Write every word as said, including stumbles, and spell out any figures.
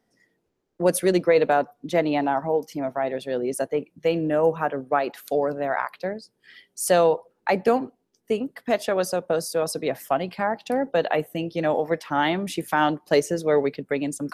what's really great about Jenny and our whole team of writers really is that they, they know how to write for their actors. So I don't think Petra was supposed to also be a funny character, but I think, you know, over time she found places where we could bring in some